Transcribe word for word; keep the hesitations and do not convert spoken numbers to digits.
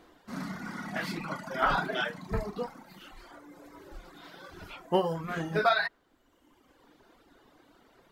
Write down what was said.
Actually, not that. Like, no, don't. Oh man.